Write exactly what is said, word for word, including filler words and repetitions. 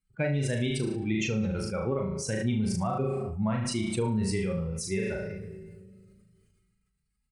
пока не заметил увлеченный разговором с одним из магов в мантии темно-зеленого цвета.